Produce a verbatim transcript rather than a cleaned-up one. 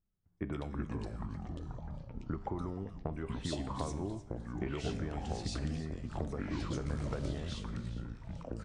et de l'Angleterre. Le colon endurci aux travaux et l'Européen discipliné qui combattait sous la même bannière